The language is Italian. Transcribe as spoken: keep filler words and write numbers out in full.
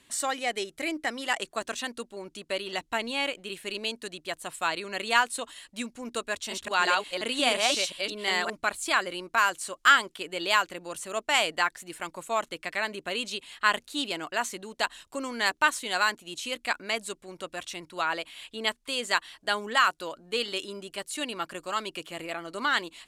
Soglia dei trentamilaquattrocento punti per il paniere di riferimento di Piazza Affari, un rialzo di un punto percentuale. Riesce in un parziale rimpalzo anche delle altre borse europee. DAX di Francoforte e CAC di Parigi archiviano la seduta con un passo in avanti di circa mezzo punto percentuale, in attesa da un lato delle indicazioni macroeconomiche che arriveranno domani,